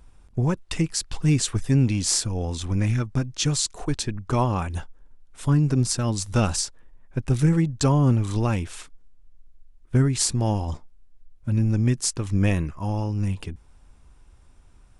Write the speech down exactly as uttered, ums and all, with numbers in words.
What takes place within these souls when they have but just quitted God, find themselves thus, at the very dawn of life, very small, and in the midst of men all naked?